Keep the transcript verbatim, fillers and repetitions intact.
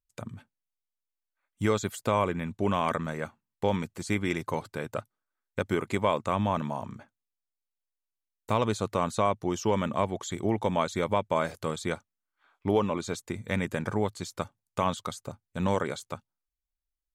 käsittämme. Joosif Stalinin puna-armeija pommitti siviilikohteita ja pyrki valtaamaan maamme. Talvisotaan saapui Suomen avuksi ulkomaisia vapaaehtoisia, luonnollisesti eniten Ruotsista, Tanskasta ja Norjasta,